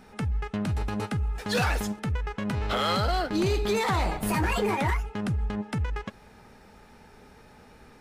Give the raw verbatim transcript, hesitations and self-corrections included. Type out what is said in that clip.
Yes! हाँ? ये क्या है? समय करो।